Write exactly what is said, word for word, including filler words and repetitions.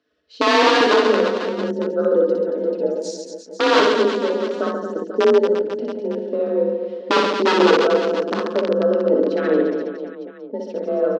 She had and was devoted to her interests. I considered myself as the cool and protecting fairy, whose beauty was the baffle of another giant, Mister Hale.